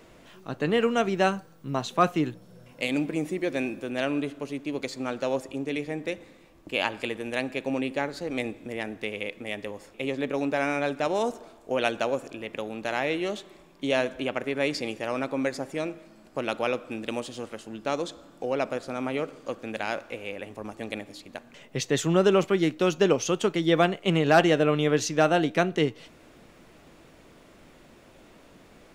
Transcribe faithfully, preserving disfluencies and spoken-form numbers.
a tener una vida más fácil. En un principio tendrán un dispositivo que es un altavoz inteligente que, al que le tendrán que comunicarse mediante, mediante voz. Ellos le preguntarán al altavoz o el altavoz le preguntará a ellos y a, y a partir de ahí se iniciará una conversación con la cual obtendremos esos resultados o la persona mayor obtendrá eh, la información que necesita. Este es uno de los proyectos de los ocho que llevan en el área de la Universidad de Alicante.